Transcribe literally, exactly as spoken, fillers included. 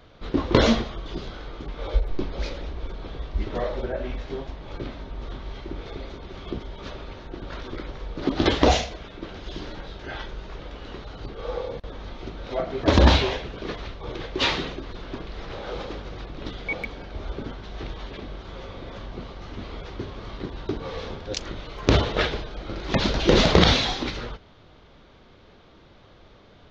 You brought over that needs tool? What did that do?